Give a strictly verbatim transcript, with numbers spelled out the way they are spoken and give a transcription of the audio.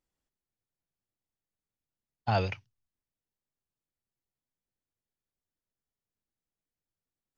A ver.